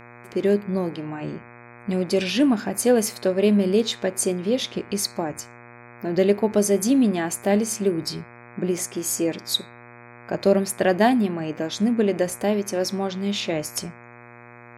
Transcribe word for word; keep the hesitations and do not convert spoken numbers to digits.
вперед ноги мои. Неудержимо хотелось в то время лечь под тень вешки и спать. Но далеко позади меня остались люди, близкие сердцу, которым страдания мои должны были доставить возможное счастье.